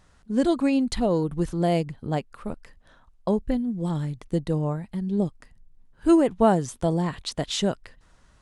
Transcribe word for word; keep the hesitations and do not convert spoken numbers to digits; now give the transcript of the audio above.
Little green toad with leg like crook, open wide the door and look. Who it was the latch that shook?